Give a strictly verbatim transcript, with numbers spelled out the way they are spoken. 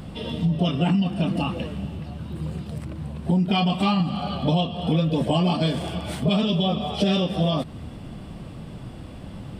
उन पर रहमत करता है। उनका मकाम बहुत बुलंद और बाला है, बहर बर शहर फुरात।